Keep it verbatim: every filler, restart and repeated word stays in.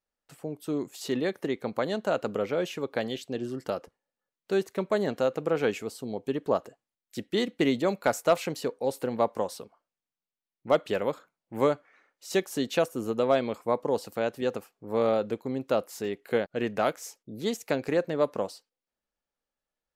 функцию в селекторе компонента, отображающего конечный результат, то есть компонента, отображающего сумму переплаты. Теперь перейдем к оставшимся острым вопросам. Во-первых, в секции часто задаваемых вопросов и ответов в документации к Redux есть конкретный вопрос.